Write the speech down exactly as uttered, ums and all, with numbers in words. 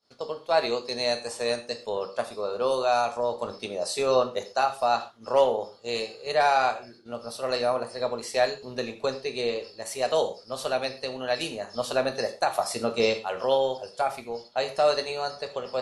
delito portuario tiene antecedentes por tráfico de drogas, robos con intimidación, estafas, robos. Eh, era lo que nosotros le llamamos la jerga policial, un delincuente que le hacía todo, no solamente uno en la línea, no solamente la estafa, sino que al robo, al tráfico. Había estado detenido antes por el